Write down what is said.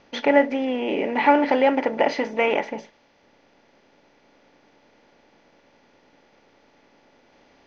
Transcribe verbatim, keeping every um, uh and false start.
المشكلة دي نحاول نخليها ما تبدأش ازاي اساسا.